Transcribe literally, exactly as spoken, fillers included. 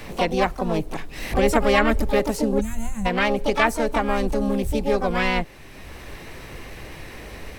iniciativas como esta. Por eso apoyamos estos proyectos singulares. Además, en este caso estamos en un municipio como es